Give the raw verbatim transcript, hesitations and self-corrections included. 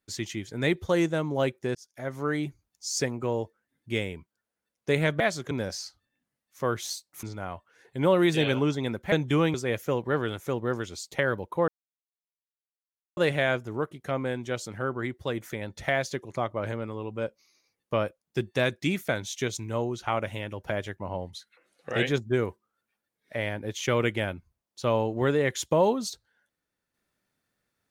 Chiefs, and they play them like this every single game. They have this for now, and the only reason yeah. they've been losing in the pen doing is they have Phillip Rivers, and Phillip Rivers is terrible quarterback. They have the rookie come in, Justin Herbert. He played fantastic. We'll talk about him in a little bit, but the that defense just knows how to handle Patrick Mahomes. Right. They just do, and it showed again. So were they exposed?